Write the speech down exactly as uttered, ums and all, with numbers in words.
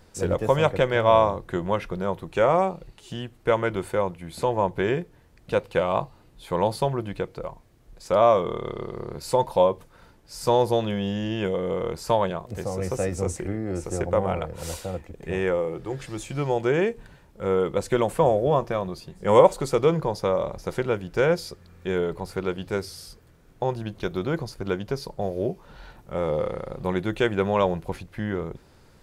C'est la première caméra que moi je connais en tout cas, qui permet de faire du cent vingt p, quatre K, sur l'ensemble du capteur. Ça, euh, sans crop, sans ennui, euh, sans rien. Et sans et ça, ça, ça c'est pas mal. Et euh, donc je me suis demandé, euh, parce qu'elle en fait en RAW interne aussi. Et on va voir ce que ça donne quand ça, ça fait de la vitesse, et euh, quand ça fait de la vitesse en dix bits quatre deux deux, et quand ça fait de la vitesse en RAW. Euh, dans les deux cas, évidemment, là, on ne profite plus... Euh,